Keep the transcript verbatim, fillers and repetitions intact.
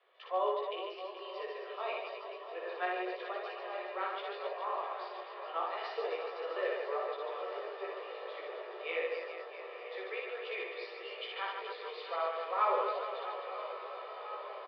twelve to eighteen meters in height, with as many as twenty-five branches or arms, and are estimated to live for up to one hundred fifty to two hundred years. To reproduce, each cactus will sprout flowers on top.